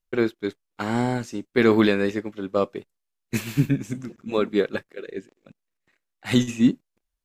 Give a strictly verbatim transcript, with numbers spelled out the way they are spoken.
Pero después, ah, sí, pero Julián ahí se compró el vape. Como olvidar la cara de ese man. Ahí sí.